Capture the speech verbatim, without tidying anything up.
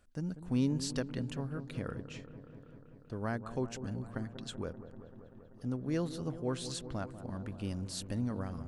Then the queen stepped into her carriage, the rag coachman cracked his whip, and the wheels of the horse's platform began spinning around.